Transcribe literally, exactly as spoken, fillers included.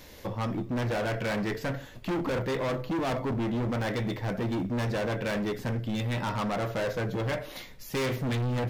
तो हम इतना ज्यादा ट्रांजैक्शन क्यों करते और क्यों आपको वीडियो बना के दिखाते कि इतना ज्यादा ट्रांजैक्शन किए हैं, हमारा पैसा जो है सेफ नहीं है।